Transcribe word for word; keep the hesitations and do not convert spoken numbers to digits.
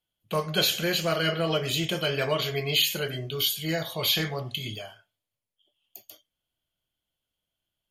Poc després va rebre la visita del llavors ministre d'Indústria José Montilla.